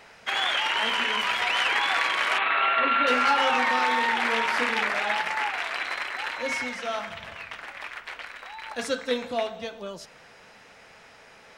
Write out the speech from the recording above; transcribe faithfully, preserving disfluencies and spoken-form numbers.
Thank you. It's been hot, everybody, in New York City tonight. This is uh, it's a thing called Get Well.